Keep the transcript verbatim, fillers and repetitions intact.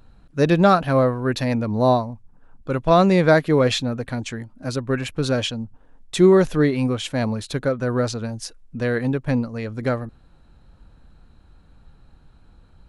They did not, however, retain them long, but upon the evacuation of the country as a British possession, two or three English families took up their residence there independently of the government.